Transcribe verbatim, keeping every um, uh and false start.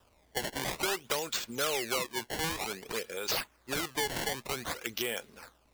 If you still don't know what recursion is, read this sentence again.